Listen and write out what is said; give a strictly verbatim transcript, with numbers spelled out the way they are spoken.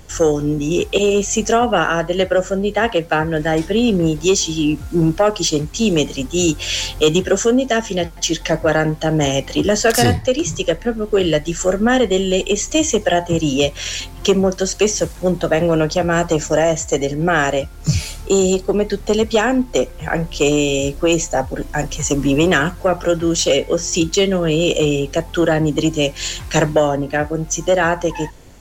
fondi e si trova a delle profondità che vanno dai primi dieci pochi centimetri di, eh, di profondità fino a circa quaranta metri. La sua sì. caratteristica è proprio quella di formare delle estese praterie che molto spesso appunto vengono chiamate foreste del mare, e come tutte le piante anche questa, anche se vive in acqua, produce ossigeno e, e cattura anidride carbonica. Considerate che